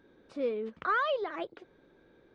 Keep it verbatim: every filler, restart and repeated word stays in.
too. I like